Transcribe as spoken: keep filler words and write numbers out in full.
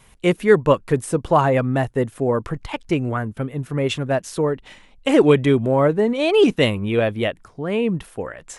If your book could supply a method for protecting one from information of that sort, it would do more than anything you have yet claimed for it.